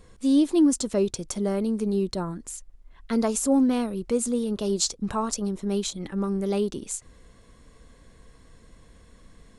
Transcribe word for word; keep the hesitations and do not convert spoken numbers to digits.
The evening was devoted to learning the new dance, and I saw Mary busily engaged imparting information among the ladies.